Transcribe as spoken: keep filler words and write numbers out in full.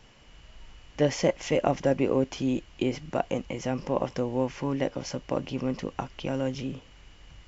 the sad fate of W O T is but an example of the woeful lack of support given to archaeology